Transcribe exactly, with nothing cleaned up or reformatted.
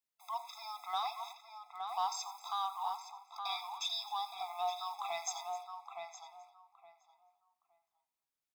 Brookville Drive, Fossil Park, and T one Arrival Crescent.